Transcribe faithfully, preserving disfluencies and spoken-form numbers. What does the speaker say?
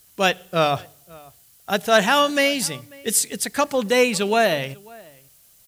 But uh, I thought, how amazing. It's, it's a couple days away.